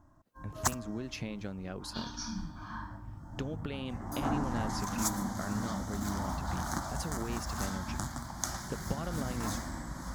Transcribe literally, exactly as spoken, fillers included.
and things will change on the outside. Don't blame anyone else if you are not where you want to be. That's a waste of energy. The bottom line is,